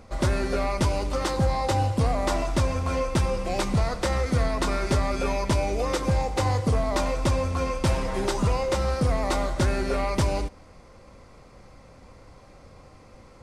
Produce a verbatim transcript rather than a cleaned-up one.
Ella no te va a buscar, por más que llame ya yo no vuelvo para atrás. Tú lo verás que ella no